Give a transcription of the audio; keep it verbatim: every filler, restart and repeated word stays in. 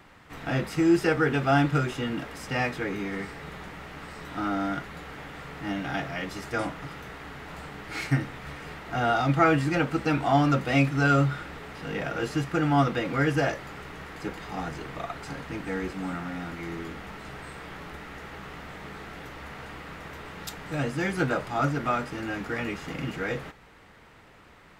I have two separate Divine Potion stacks right here. Uh, and I, I just don't... uh, I'm probably just going to put them all in the bank, though. So yeah, let's just put them all in the bank. Where is that deposit box? I think there is one around here. Guys, there's a deposit box in a Grand Exchange, right?